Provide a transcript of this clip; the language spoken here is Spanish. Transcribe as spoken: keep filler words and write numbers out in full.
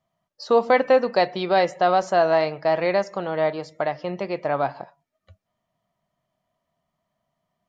Su oferta educativa está basada en carreras con horarios para gente que trabaja.